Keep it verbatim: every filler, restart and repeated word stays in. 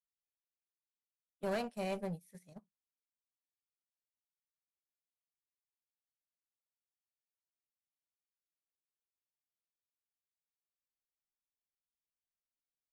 여행 계획은 있으세요?